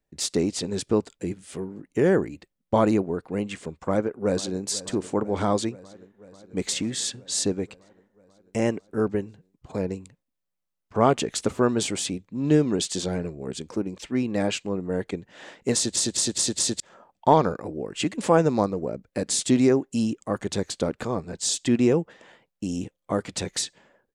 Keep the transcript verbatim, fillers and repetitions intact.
states and has built a varied body of work ranging from private residence to affordable housing, mixed use, civic, and urban planning projects. The firm has received numerous design awards, including three National and American Institute Honor Awards. You can find them on the web at studio e architects dot com. That's studio e architects